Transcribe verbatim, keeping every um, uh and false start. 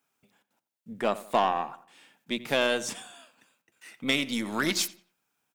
guffaw because made you reach